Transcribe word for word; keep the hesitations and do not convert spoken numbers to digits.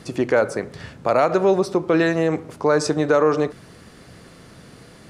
Порадовал выступлением в классе внедорожник